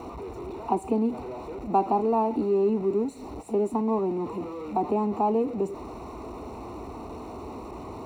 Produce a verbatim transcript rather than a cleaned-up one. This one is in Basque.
Azkenik, bakarlariei buruz zer esango genuke, batean kale, bestean